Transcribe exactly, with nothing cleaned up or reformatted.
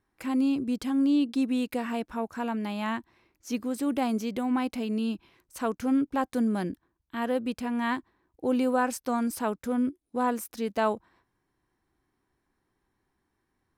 खानि बिथांनि गिबि गाहाय फाव खालामनाया जिगुजौ दाइनजिद' मायथाइनि सावथुन प्लाटूनमोन आरो बिथाङा अलिवार स्ट'न सावथुन वाल स्ट्रीटआव